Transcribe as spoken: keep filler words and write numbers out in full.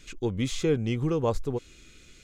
ও বিশ্বের নিগূঢ় বাস্তবতা